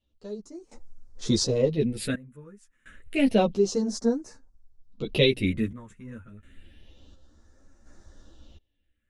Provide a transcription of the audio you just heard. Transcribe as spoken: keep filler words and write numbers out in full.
"Katie," she said in the same voice, "get up this instant." But Katie did not hear her.